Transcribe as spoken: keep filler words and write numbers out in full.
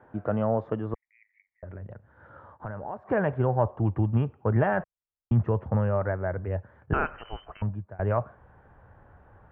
ahhoz, hogy az legyen. Hanem azt kell neki rohadtul tudni, hogy lehet, nincs otthon olyan reverbje, lehet, hogy gitárja,